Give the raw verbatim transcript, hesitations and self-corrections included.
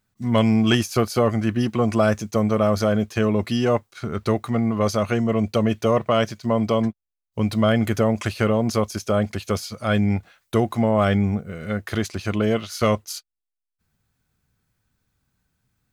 man liest sozusagen die Bibel und leitet dann daraus eine Theologie ab, Dogmen, was auch immer, und damit arbeitet man dann. Und mein gedanklicher Ansatz ist eigentlich, dass ein Dogma, ein äh, christlicher Lehrsatz